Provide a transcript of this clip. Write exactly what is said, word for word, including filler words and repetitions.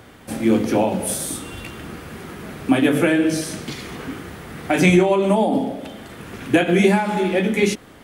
your jobs. My dear friends, I think you all know that we have the education